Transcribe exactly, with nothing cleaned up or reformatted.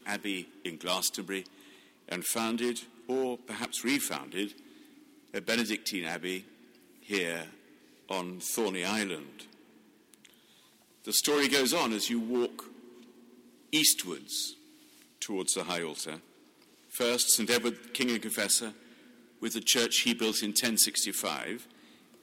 Abbey in Glastonbury and founded, or perhaps refounded, a Benedictine Abbey here on Thorney Island. The story goes on as you walk eastwards towards the high altar. First, Saint Edward, King and Confessor, with the church he built in ten sixty-five,